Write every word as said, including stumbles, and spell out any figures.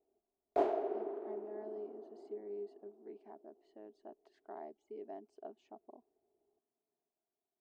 It primarily is a series of recap episodes that describes the events of Shuffle!